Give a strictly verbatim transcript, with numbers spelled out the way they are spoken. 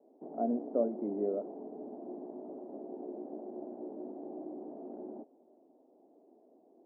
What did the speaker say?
Uninstall कीजिएगा।